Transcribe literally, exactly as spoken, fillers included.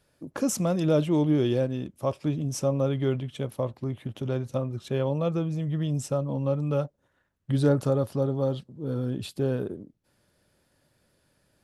Kısmen ilacı oluyor. Yani farklı insanları gördükçe, farklı kültürleri tanıdıkça, ya onlar da bizim gibi insan, onların da güzel tarafları var. Ee, işte